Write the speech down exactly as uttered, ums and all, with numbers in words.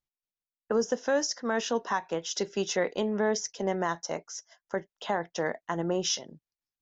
It was the first commercial package to feature inverse kinematics for character animation.